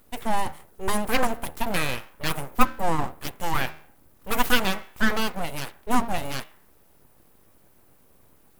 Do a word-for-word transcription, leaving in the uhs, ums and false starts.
ก็คือมึงถ้ามึงติดขึ้นมาหมายถึงพวกกูกับตัวไม่ก็แค่นั้นพ่อแม่กูเนี่ยลูกกูเนี่ย